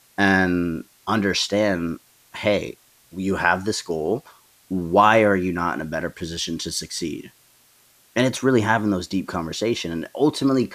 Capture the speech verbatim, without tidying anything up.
and understand, hey, you have this goal. Why are you not in a better position to succeed? And it's really having those deep conversations and ultimately